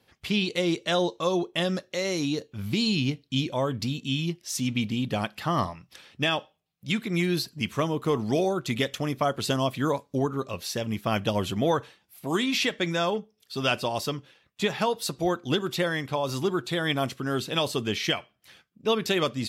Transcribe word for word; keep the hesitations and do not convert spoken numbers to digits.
P A L O M A V E R D E C B D dot com. Now, you can use the promo code ROAR to get twenty-five percent off your order of seventy-five dollars or more. Free shipping, though, so that's awesome, to help support libertarian causes, libertarian entrepreneurs, and also this show. Let me tell you about these